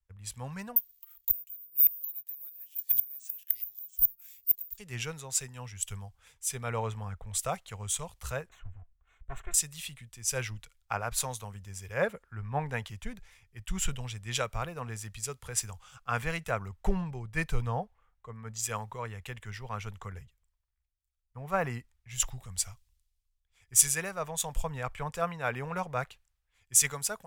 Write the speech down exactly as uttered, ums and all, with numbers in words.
l'établissement. Mais non, compte tenu du nombre de témoignages et de messages que je reçois, y compris des jeunes enseignants justement, c'est malheureusement un constat qui ressort très souvent. Parce que ces difficultés s'ajoutent à l'absence d'envie des élèves, le manque d'inquiétude et tout ce dont j'ai déjà parlé dans les épisodes précédents. Un véritable combo détonnant, comme me disait encore il y a quelques jours un jeune collègue. Mais on va aller jusqu'où comme ça ? Et ces élèves avancent en première, puis en terminale, et ont leur bac. Et c'est comme ça qu'on